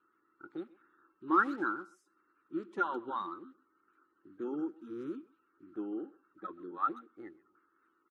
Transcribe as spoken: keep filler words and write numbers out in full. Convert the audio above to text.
okay, minus eta one dou E dou W I N.